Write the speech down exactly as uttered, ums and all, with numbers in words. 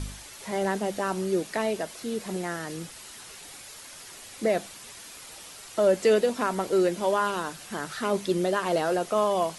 ใช้ร้านประจำอยู่ใกล้กับที่ทำงานแบบเออเจอด้วยความบังเอิญเพราะว่าหาข้าวกินไม่ได้แล้วแล้วก็